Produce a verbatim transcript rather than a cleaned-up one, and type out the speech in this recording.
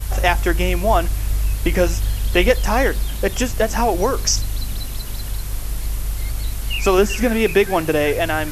after game one because they get tired. It just that's how it works. So this is going to be a big one today, and I'm